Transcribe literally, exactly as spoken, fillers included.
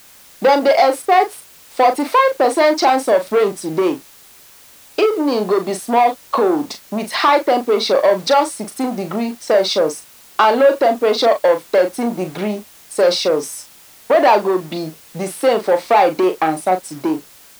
Dem dey expect forty-five percent chance of rain today. Evening go be small cold with high temperature of just sixteen degree Celsius and low temperature of thirteen degree Celsius. Weather go be the same for Friday and Saturday.